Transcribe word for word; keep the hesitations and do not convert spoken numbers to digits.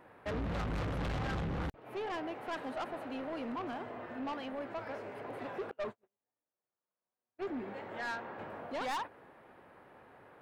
Vera en ik vragen ons af of we die rode mannen, die mannen in rode pakken, of we de koekendoos. Weet je niet? Ja. Ja? Ja?